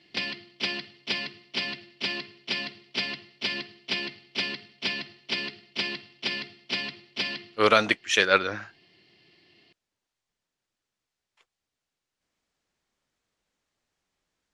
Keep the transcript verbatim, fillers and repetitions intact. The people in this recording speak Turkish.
Öğrendik bir şeyler de.